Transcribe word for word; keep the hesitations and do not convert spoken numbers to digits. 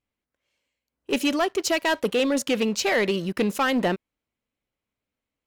If you'd like to check out the Gamers Giving charity, you can find them